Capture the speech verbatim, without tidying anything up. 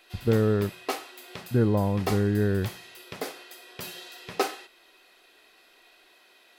their their loans or your